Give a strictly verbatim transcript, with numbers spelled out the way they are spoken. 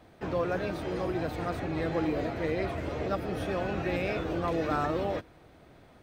El dólar es una obligación asumida en bolívares, que es una función de un abogado.